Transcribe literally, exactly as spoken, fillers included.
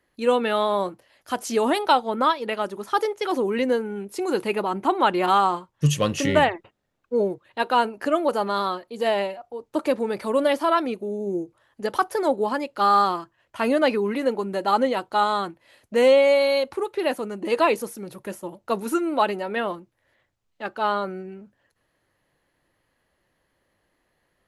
이러면 같이 여행 가거나 이래 가지고 사진 찍어서 올리는 친구들 되게 많단 말이야. 그렇지, 많지. 근데 어 약간 그런 거잖아. 이제 어떻게 보면 결혼할 사람이고 이제 파트너고 하니까 당연하게 올리는 건데 나는 약간 내 프로필에서는 내가 있었으면 좋겠어. 그러니까 무슨 말이냐면 약간